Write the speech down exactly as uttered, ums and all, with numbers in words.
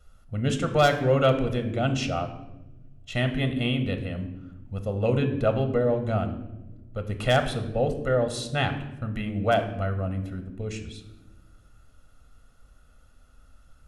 When Mister Black rode up within gunshot, Champion aimed at him with a loaded double-barrel gun, but the caps of both barrels snapped from being wet by running through the bushes.